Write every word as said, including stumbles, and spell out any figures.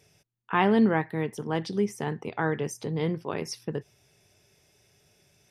Island Records allegedly sent the artist an invoice for the